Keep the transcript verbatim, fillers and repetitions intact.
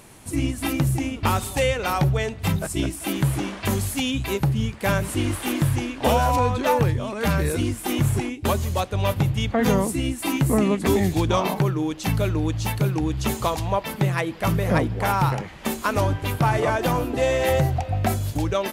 See, see, see. A sailor went to see, see, see, to see if he can see, see, see. Oh, Julie. Oh, there she is. See, see, see. What's the bottom of the deep blue? See, see, see. Don't go down, colochi, colochi, colochi. Come up, me hike, me hike. And out the fire down there. Go down.